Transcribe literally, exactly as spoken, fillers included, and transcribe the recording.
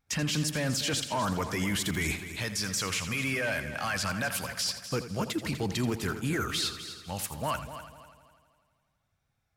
Attention spans just aren't what they used to be. Heads in social media and eyes on Netflix. But what do people do with their ears? Well, for one,